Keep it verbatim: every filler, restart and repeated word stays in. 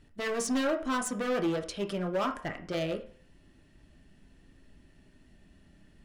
There was no possibility of taking a walk that day.